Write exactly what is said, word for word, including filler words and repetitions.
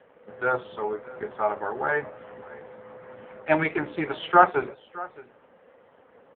this so it gets out of our way. And we can see the stresses.